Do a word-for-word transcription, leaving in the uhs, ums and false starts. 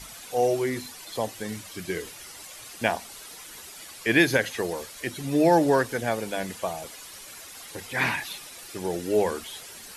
always something to do. Now, it is extra work. It's more work than having a nine to five. But gosh, the rewards.